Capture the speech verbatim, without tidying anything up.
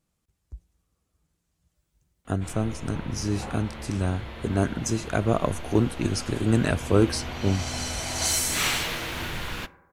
Anfangs nannten sie sich Antilla, benannten sich aber aufgrund ihres geringen Erfolgs um.